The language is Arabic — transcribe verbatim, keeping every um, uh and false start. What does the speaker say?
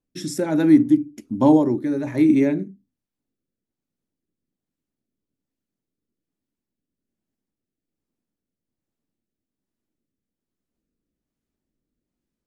مش الساعة ده بيديك باور وكده، ده حقيقي يعني؟